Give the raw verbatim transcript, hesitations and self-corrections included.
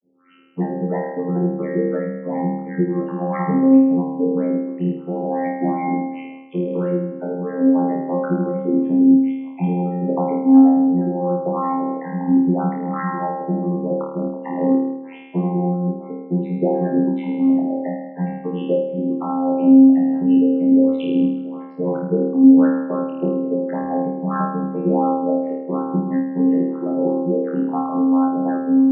But the rest of them really want to have a break before when it was a really wonderful conversation, and I just want to let you know why um, we are going to have a little clip out, and you should definitely check it out, especially if you are in a creative industry. So this workbook is a guide to help you figure out what lessons are for your flow, which we talk a lot about.